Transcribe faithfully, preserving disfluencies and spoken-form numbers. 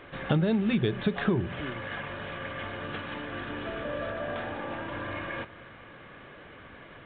and then leave it to cool.